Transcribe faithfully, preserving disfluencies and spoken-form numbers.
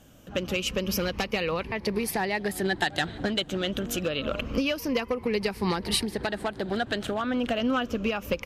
Pentru ei și pentru sănătatea lor ar trebui să aleagă sănătatea în detrimentul țigărilor. Eu sunt de acord cu legea fumatului și mi se pare foarte bună pentru oamenii care nu ar trebui afectați